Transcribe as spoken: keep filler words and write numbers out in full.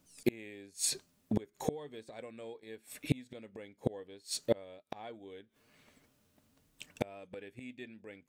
is with Corvus. I don't know if he's going to bring Corvus. Uh, I would. Uh, but if he didn't bring